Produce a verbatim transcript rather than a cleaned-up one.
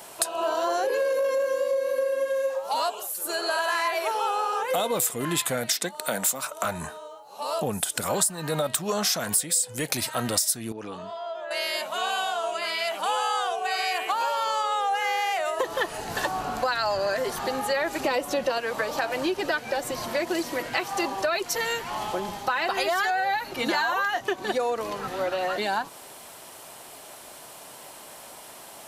Aber Fröhlichkeit steckt einfach an. Und draußen in der Natur scheint sich's wirklich anders zu jodeln. Wow, ich bin sehr begeistert darüber. Ich habe nie gedacht, dass ich wirklich mit echten Deutschen und Bayerischer genau. ja, jodeln würde. Ja.